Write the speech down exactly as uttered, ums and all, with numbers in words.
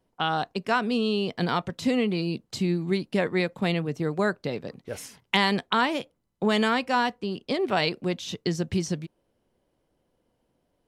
uh, it got me an opportunity to re- get reacquainted with your work, David. Yes. And I, when I got the invite, which is a piece of